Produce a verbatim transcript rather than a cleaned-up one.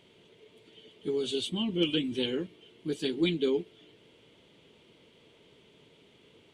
There was a small building there with a window